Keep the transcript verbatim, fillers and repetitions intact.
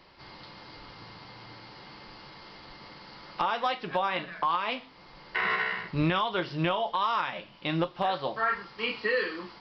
I'd like to buy an eye. No, there's no eye in the puzzle. That surprises me too.